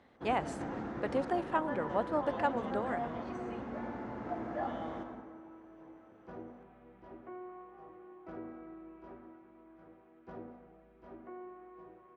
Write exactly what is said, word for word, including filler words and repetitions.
Yes, but if they found her, what will become of Dora?